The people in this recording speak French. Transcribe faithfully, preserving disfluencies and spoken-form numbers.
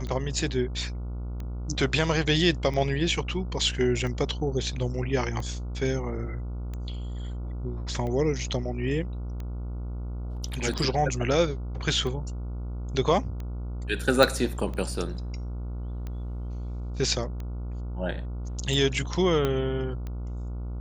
me permet, tu sais, de... de bien me réveiller et de pas m'ennuyer surtout, parce que j'aime pas trop rester dans mon lit à rien faire. Euh... Enfin voilà, juste à m'ennuyer. Du ouais, coup je rentre, je me lave, après souvent. De quoi? Tu es très actif comme personne. C'est ça. Ouais. Et euh, du coup, euh...